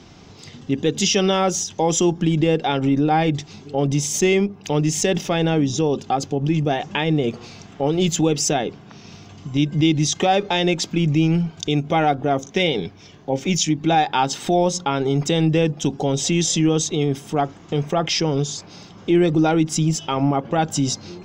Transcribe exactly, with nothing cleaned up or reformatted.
The petitioners also pleaded and relied on the same on the said final result as published by I N E C on its website. They, they describe I N E C's pleading in paragraph ten of its reply as false and intended to conceal serious infra infractions, irregularities, and malpractice